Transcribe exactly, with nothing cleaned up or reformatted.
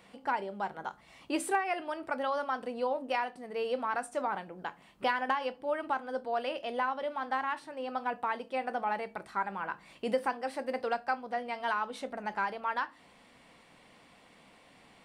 ഇക്കാര്യം പറഞ്ഞത്. ഇസ്രായേൽ മുൻ പ്രതിരോധ മന്ത്രി യോവ് ഗാലന്റിനെതിരെയും അറസ്റ്റ് വാറന്റുണ്ട്. കാനഡ എപ്പോഴും പറഞ്ഞതുപോലെ എല്ലാവരും അന്താരാഷ്ട്ര നിയമങ്ങൾ പാലിക്കേണ്ടത് വളരെ പ്രധാനമാണ്. ഇത് സംഘർഷത്തിന്റെ തുടക്കം മുതൽ ഞങ്ങൾ ആവശ്യപ്പെടുന്ന കാര്യമാണ്.